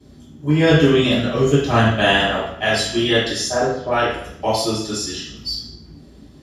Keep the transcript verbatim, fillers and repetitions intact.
We are doing an overtime ban up as we are dissatisfied with the boss's decisions.